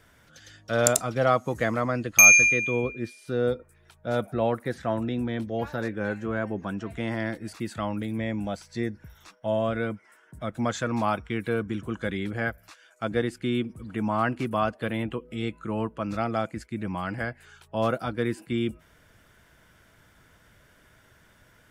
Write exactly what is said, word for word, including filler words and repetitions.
अगर आपको कैमरामैन दिखा सके तो इस प्लॉट के सराउंडिंग में बहुत सारे घर जो है वो बन चुके हैं। इसकी सराउंडिंग में मस्जिद और कमर्शियल मार्केट बिल्कुल करीब है। अगर इसकी डिमांड की बात करें तो एक करोड़ पंद्रह लाख इसकी डिमांड है, और अगर इसकी